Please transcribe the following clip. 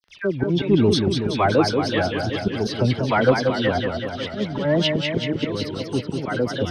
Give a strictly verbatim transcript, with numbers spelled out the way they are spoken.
गोंयची लोकसंख्या वाडत चल्ल्या लोकसंख्या वाडत चल्ल्या गोंयची लोकसंख्या वाडत